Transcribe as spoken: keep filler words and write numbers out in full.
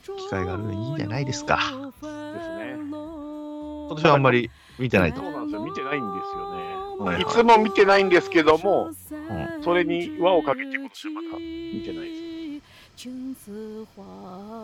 機会があるのいいじゃないですか。ですね。今年はあんまり見てないと。そうなんですよ。見てないんですよね。はいはい、いつも見てないんですけども、うん、それに輪をかけて今年はまた見てないです。